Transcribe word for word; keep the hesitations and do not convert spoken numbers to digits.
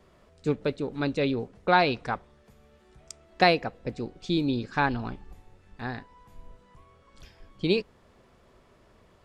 จุดประจุมันจะอยู่ใกล้กับใกล้กับประจุที่มีค่าน้อยอ่าทีนี้